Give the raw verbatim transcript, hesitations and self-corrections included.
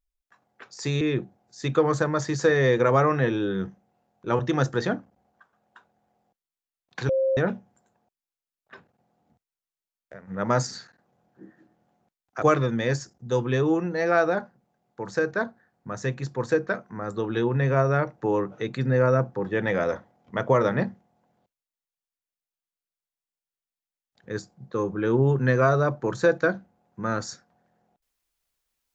Sí, sí, ¿cómo se llama? ¿Sí se grabaron el, la última expresión? ¿Sí se lo Nada más, acuérdenme, es W negada por Z más X por Z más W negada por X negada por Y negada. ¿Me acuerdan, eh? Es W negada por Z más